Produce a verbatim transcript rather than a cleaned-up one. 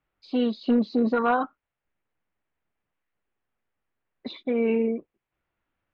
许许许什么？许